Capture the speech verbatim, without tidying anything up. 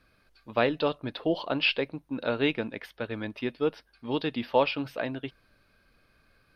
Weil dort mit hoch ansteckenden Erregern experimentiert wird, wurde die Forschungseinrichtung